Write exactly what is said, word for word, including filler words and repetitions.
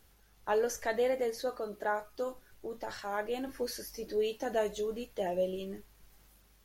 Allo scadere del suo contratto, Uta Hagen fu sostituita da Judith Evelyn.